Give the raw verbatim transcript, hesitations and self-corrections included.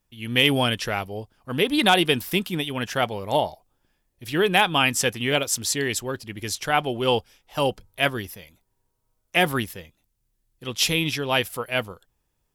you may want to travel, or maybe you're not even thinking that you want to travel at all. If you're in that mindset, then you got some serious work to do, because travel will help everything. Everything. It'll change your life forever.